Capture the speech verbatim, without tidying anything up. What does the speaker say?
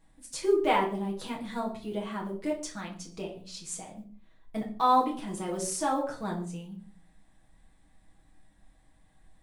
"It's too bad that I can't help you to have a good time today," she said, "and all because I was so clumsy."